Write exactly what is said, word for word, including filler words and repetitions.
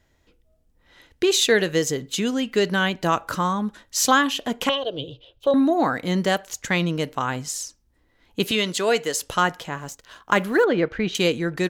Be sure to visit juliegoodnight.com slash academy for more in-depth training advice. If you enjoyed this podcast, I'd really appreciate your good